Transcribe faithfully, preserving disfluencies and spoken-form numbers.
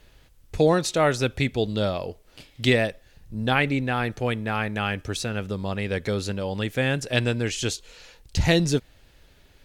Porn stars that people know get ninety-nine point nine nine percent of the money that goes into OnlyFans, and then there's just tens of